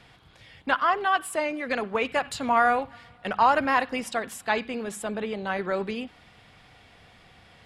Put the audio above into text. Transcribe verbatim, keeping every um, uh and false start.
Now, I'm not saying you're going to wake up tomorrow and automatically start Skyping with somebody in Nairobi.